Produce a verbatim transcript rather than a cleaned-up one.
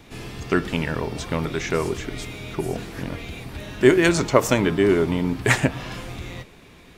thirteen-year-olds going to the show, which was cool. You know. It, it was a tough thing to do. I mean,